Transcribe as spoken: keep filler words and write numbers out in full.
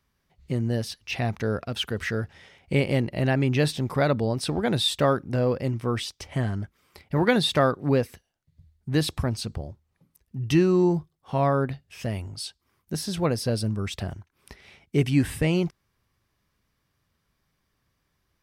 in this chapter of Scripture. And, and, and I mean, just incredible. And so we're going to start, though, in verse ten. And we're going to start with this principle: do hard things. This is what it says in verse ten. If you faint